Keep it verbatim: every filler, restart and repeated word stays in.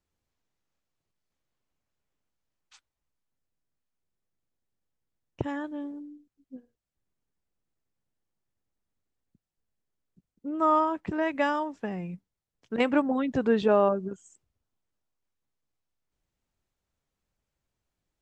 Caramba. Nó, que legal, velho. Lembro muito dos jogos.